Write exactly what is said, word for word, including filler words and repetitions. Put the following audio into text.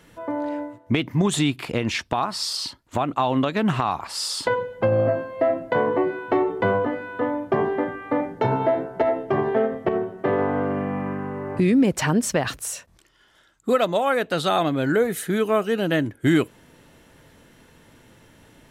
Mit Musik en Spaß, wann anderen Haas. Hü mit Hans Wertz. Guten Morgen zusammen mit Löw, Hörerinnen und Hörer.